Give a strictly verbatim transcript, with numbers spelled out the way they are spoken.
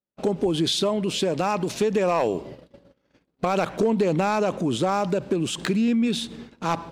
composição do Senado Federal para condenar a acusada pelos crimes a